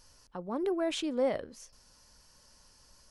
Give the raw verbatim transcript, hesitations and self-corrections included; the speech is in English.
I wonder where she lives.